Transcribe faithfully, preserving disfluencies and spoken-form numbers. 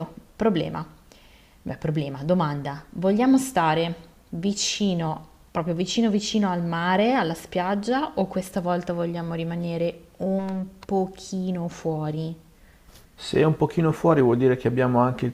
Problema, beh problema, domanda, vogliamo stare vicino, proprio vicino vicino al mare, alla spiaggia, o questa volta vogliamo rimanere un pochino fuori? Se è un pochino fuori vuol dire che abbiamo anche il